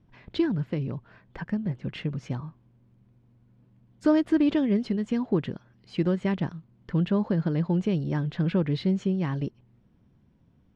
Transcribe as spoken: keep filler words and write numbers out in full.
这样的费用他根本就吃不消。作为自闭症人群的监护者，许多家长同周慧和雷鸿渐一样承受着身心压力。